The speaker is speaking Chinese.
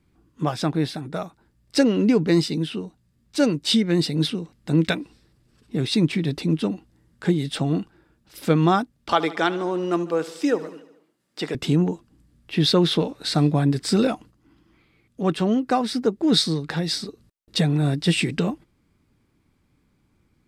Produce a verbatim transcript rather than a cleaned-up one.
马上会想到正六边形数、正七边形数等等。有兴趣的听众可以从 Fermat Polygonal Number Theorem 这个题目去搜索相关的资料。我从高斯的故事开始讲了这许多。